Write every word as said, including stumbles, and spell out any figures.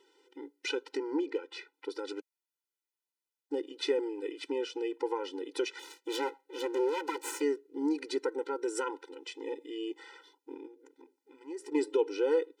przed tym migać, to znaczy i ciemne, i śmieszne, i poważne, i coś, że, żeby nie dać się nigdzie tak naprawdę zamknąć, nie? I mnie z tym jest dobrze.